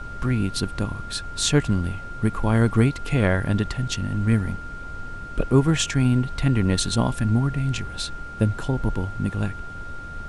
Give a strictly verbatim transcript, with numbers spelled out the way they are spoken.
breeds of dogs certainly require great care and attention in rearing, but overstrained tenderness is often more dangerous than culpable neglect.